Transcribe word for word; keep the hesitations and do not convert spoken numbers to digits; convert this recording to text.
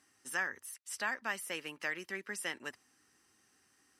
Desserts. Start by saving thirty-three percent with